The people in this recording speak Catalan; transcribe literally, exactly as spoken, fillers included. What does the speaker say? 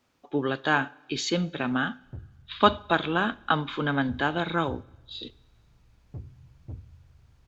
El pobletà, i sempre a mà, pot parlar amb fonamentada raó.